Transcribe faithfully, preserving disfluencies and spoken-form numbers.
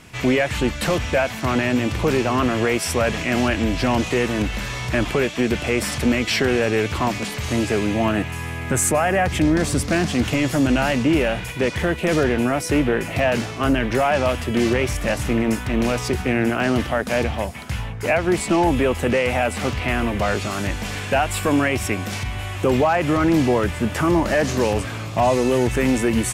We actually took that front end and put it on a race sled and went and jumped it and, and put it through the paces to make sure that it accomplished the things that we wanted. The slide action rear suspension came from an idea that Kirk Hibbert and Russ Ebert had on their drive out to do race testing in, in, West, in Island Park, Idaho. Every snowmobile today has hook handlebars on it. That's from racing. The wide running boards, the tunnel edge rolls, all the little things that you